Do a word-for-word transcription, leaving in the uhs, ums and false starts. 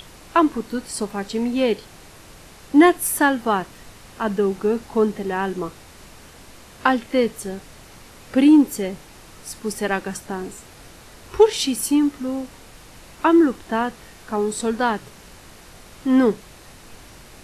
Am putut să o facem ieri." "Ne-ați salvat," adăugă contele Alma. "Alteță, prințe," spuse Ragastans, "pur și simplu am luptat ca un soldat." "Nu."